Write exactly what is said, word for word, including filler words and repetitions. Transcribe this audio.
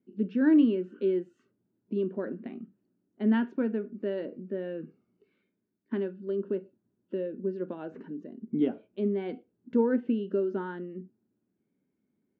the journey is, is the important thing. And that's where the, the, the kind of link with the Wizard of Oz comes in. Yeah. In that Dorothy goes on